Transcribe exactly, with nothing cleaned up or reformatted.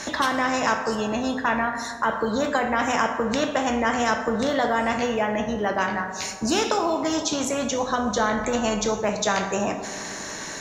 खाना है, आपको ये नहीं खाना, आपको ये करना है, आपको ये पहनना है, आपको ये लगाना है या नहीं लगाना। ये तो हो गई चीज़ें जो हम जानते हैं, जो पहचानते हैं।